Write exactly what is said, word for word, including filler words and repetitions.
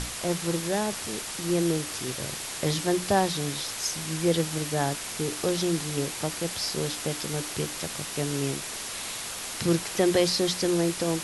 a verdade e a mentira. As vantagens de se viver a verdade, que hoje em dia qualquer pessoa espeta uma peta a qualquer momento, porque também as pessoas também estão